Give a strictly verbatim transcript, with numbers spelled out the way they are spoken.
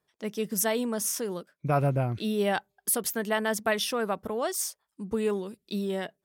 таких взаимосылок. Да-да-да. И, собственно, для нас большой вопрос был, и